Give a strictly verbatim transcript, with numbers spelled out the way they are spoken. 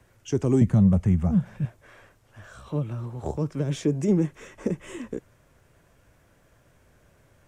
שתלוי כאן בתיבה. לכל הרוחות והשדים.